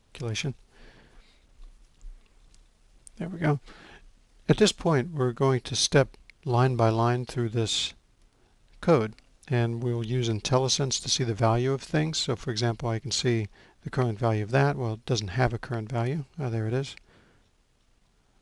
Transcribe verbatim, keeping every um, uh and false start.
calculation. There we go. At this point, we're going to step line by line through this code, and we'll use IntelliSense to see the value of things. So for example, I can see the current value of that. Well, it doesn't have a current value. Oh, there it is.